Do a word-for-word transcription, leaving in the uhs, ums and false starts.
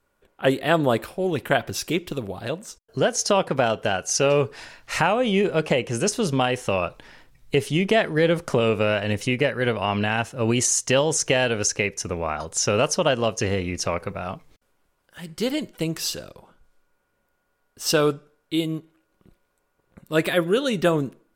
I am like, holy crap, Escape to the Wilds? Let's talk about that. So how are you... Okay, because this was my thought. If you get rid of Clover and if you get rid of Omnath, are we still scared of Escape to the Wilds? So that's what I'd love to hear you talk about. I didn't think so. So in... Like, I really don't